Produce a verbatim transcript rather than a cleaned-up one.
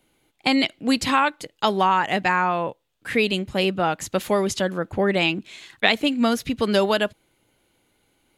And we talked a lot about creating playbooks before we started recording. I think most people know what a